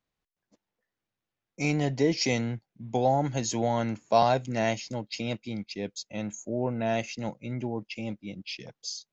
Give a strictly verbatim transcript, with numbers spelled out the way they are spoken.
In addition, Blom has won five national championships and four national indoor championships.